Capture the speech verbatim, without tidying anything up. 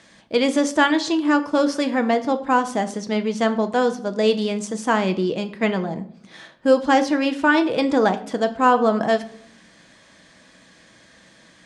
It is astonishing how closely her mental processes may resemble those of a lady in society in crinoline, who applies her refined intellect to the problem of